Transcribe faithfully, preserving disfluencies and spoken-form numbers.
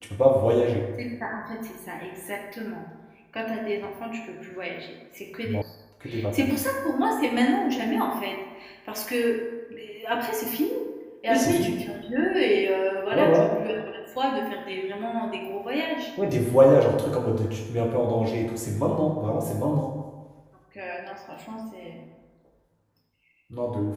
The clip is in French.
Tu peux pas voyager. C'est ça, en fait, c'est ça, exactement. Quand tu as des enfants, tu peux plus voyager. C'est que des... Bon, c'est pour ça que pour moi, c'est maintenant ou jamais, en fait. Parce que après, c'est fini. Et oui, après, tu deviens vieux et euh, voilà, ouais, ouais. tu peux plus avoir la foi de faire des, vraiment des gros voyages. Ouais, des voyages, un truc en mode tu te mets un peu en danger et tout. C'est maintenant, vraiment, c'est maintenant. Donc, euh, non, franchement, c'est. Non, de ouf.